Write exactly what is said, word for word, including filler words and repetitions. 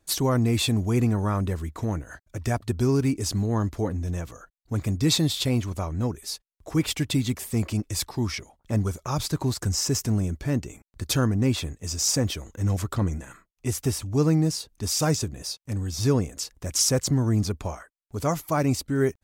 To our nation waiting around every corner, adaptability is more important than ever. When conditions change without notice, quick strategic thinking is crucial. And with obstacles consistently impending, determination is essential in overcoming them. It's this willingness, decisiveness, and resilience that sets Marines apart. With our fighting spirit,